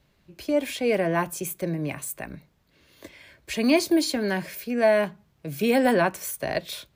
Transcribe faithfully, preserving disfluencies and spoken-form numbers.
pierwszej relacji z tym miastem. Przenieśmy się na chwilę wiele lat wstecz